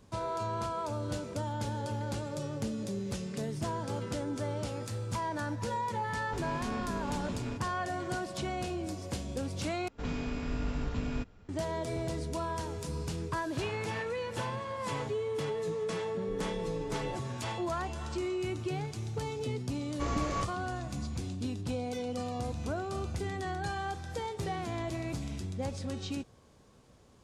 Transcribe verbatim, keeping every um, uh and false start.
That's what you